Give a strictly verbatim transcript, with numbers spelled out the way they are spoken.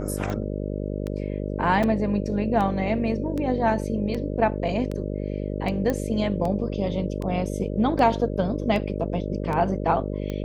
sabe? Ai, mas é muito legal, né? Mesmo viajar assim, mesmo pra perto, ainda assim é bom porque a gente conhece, não gasta tanto, né? Porque tá perto de casa e tal.